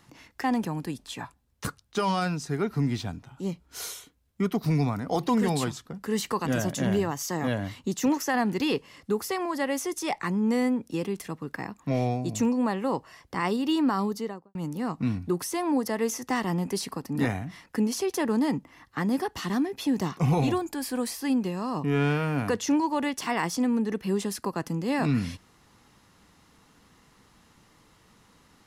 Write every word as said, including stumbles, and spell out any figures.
하는 경우도 있죠. 특정한 색을 금기시한다. 예. 이것도 궁금하네요. 어떤 그렇죠. 경우가 있을까요? 그러실 것 같아서 예, 준비해왔어요. 예. 이 중국 사람들이 녹색 모자를 쓰지 않는 예를 들어볼까요? 오. 이 중국말로 다이리 마우즈라고 하면요. 음. 녹색 모자를 쓰다라는 뜻이거든요. 예. 근데 실제로는 아내가 바람을 피우다 오. 이런 뜻으로 쓰인대요. 예. 그러니까 중국어를 잘 아시는 분들은 배우셨을 것 같은데요. 음.